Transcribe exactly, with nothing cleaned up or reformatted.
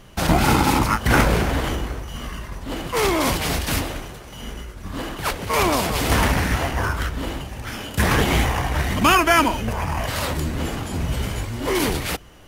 I'm out of ammo!